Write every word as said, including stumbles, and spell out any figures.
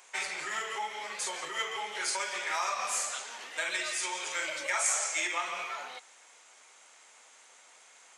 Höhepunkt, zum Höhepunkt des heutigen Abends, nämlich zu unseren Gastgebern.